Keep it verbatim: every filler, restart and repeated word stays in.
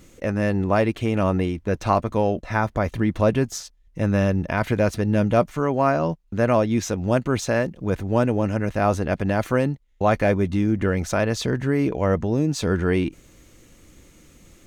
and then lidocaine on the, the topical half by three pledgets. And then after that's been numbed up for a while, then I'll use some one percent with one to one hundred thousand epinephrine, like I would do during sinus surgery or a balloon surgery.